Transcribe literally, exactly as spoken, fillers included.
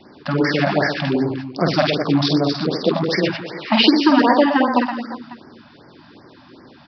To už je aspoň od začiatku osemnásteho storočia. A ešte som rada tam tak